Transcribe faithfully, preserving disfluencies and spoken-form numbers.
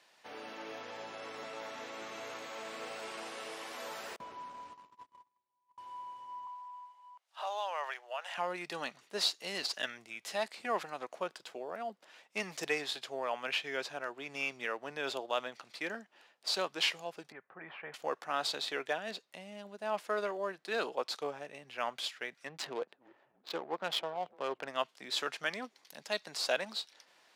Hello everyone, how are you doing? This is M D Tech here with another quick tutorial. In today's tutorial, I'm going to show you guys how to rename your Windows eleven computer. So this should hopefully be a pretty straightforward process here, guys. And without further ado, let's go ahead and jump straight into it. So we're going to start off by opening up the search menu and type in Settings.